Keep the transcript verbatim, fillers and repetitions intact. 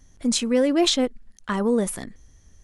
and you really wish it, I will listen.